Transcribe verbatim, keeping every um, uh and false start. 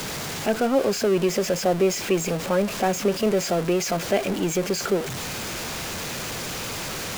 Alcohol also reduces a sorbete's freezing point, thus making the sorbet softer and easier to scoop.